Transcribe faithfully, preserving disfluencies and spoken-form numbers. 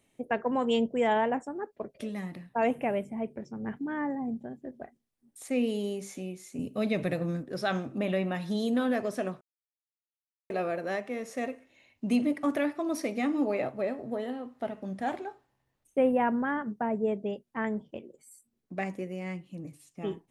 está como bien cuidada la zona porque Claro. sabes que a veces hay personas malas, entonces, bueno. Sí, sí, sí. Oye, pero, que me- o sea, me lo imagino, la cosa, los, la verdad que debe ser. Dime otra vez cómo se llama, voy a, voy a, voy a, para apuntarlo. Se llama Valle de Ángeles. Valle de Ángeles, ya. Sí.